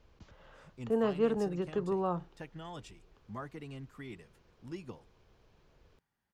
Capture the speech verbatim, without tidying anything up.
Ты, наверное, где ты была.